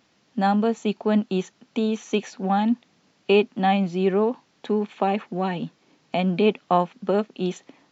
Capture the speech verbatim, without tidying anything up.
Number Sequence is T six one eight nine zero two five Y and date of birth is